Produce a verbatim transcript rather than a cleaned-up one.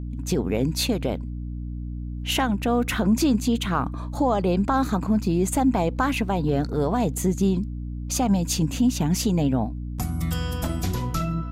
九人确诊。上周承建机场获联邦航空局三百八十万元额外资金，下面请听详细内容。